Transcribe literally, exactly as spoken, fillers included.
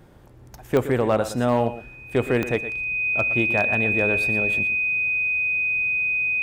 feel free to let us know. Feel free to take a peek at any of the other simulation